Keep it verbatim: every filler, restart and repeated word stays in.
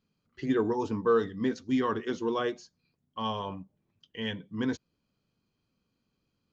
Peter Rosenberg admits we are the Israelites. Um, and Minister